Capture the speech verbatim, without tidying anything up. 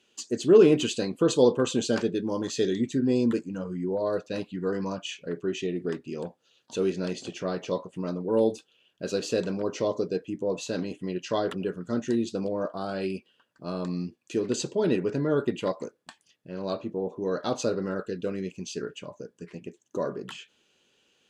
It's really interesting. First of all, the person who sent it didn't want me to say their YouTube name, but you know who you are. Thank you very much. I appreciate it a great deal. It's always nice to try chocolate from around the world. As I've said, the more chocolate that people have sent me for me to try from different countries, the more I um, feel disappointed with American chocolate. And a lot of people who are outside of America don't even consider it chocolate. They think it's garbage.